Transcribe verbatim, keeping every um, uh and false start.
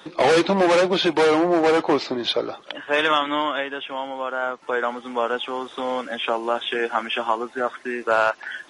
آقایتون مبارک باشه، بایرامون مبارک olsun inşallah. خیلی ممنون، عید شما مبارک، bayramımız mübarək olsun. İnşallah ki, həmişə halınız yaxşı və